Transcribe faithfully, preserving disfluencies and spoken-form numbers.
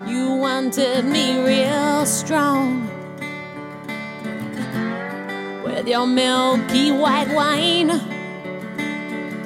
You wanted me real strong with your milky white wine.